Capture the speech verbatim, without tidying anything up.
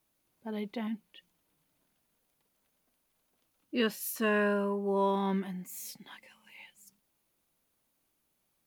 but I don't. You're so warm and snuggly.